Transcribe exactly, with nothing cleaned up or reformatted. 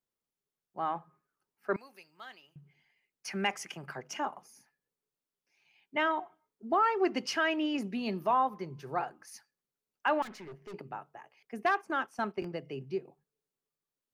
Well, for moving money to Mexican cartels. Now, why would the Chinese be involved in drugs? I want you to think about that, because that's not something that they do.